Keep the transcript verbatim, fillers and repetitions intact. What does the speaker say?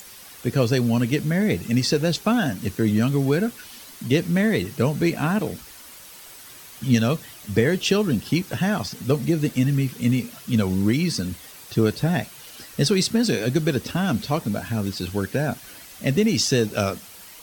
because they want to get married. And he said, that's fine. If you're a younger widow, get married. Don't be idle. You know, bear children, keep the house. Don't give the enemy any, you know, reason to attack. And so he spends a, a good bit of time talking about how this has worked out. And then he said, uh,